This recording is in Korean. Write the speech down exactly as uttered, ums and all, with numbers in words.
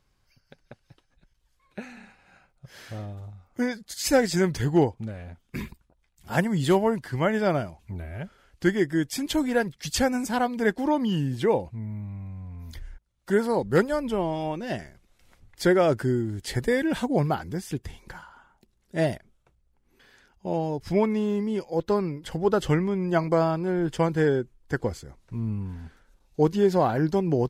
아... 친하게 지내면 되고. 네. 아니면 잊어버리면 그만이잖아요. 네. 되게 그 친척이란 귀찮은 사람들의 꾸러미죠. 음... 그래서 몇 년 전에 제가 그 제대를 하고 얼마 안 됐을 때인가. 예. 어, 부모님이 어떤 저보다 젊은 양반을 저한테 데리고 왔어요. 음. 어디에서 알던 뭐